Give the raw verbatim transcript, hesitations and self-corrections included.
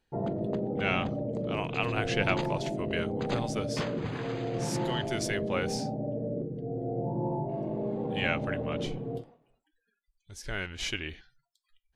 No, I don't. I don't actually have claustrophobia. What the hell is this? This is going to the same place. Yeah, pretty much. That's kind of shitty.